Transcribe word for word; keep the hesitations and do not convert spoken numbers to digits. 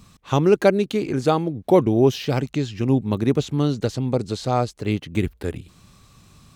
حملہٕ کرنہٕ کہِ اِلزامُک گۄڈ اوس شہرٕ کِس جنوٗب مغربس منٛز دسمبر زٕساس ترٛےٚ ہٕچ گِرِفتٲری۔